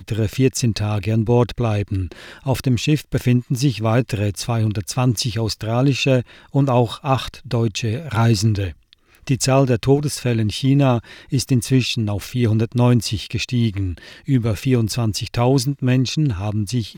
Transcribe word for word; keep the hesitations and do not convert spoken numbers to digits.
weitere vierzehn Tage an Bord bleiben. Auf dem Schiff befinden sich weitere zweihundertzwanzig australische und auch acht deutsche Reisende. Die Zahl der Todesfälle in China ist inzwischen auf vierhundertneunzig gestiegen. Über vierundzwanzigtausend Menschen haben sich